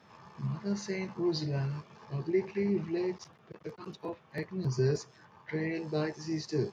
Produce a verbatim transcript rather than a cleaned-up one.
Mother Saint Ursula publicly relates the account of Agnes's trial by the sisters.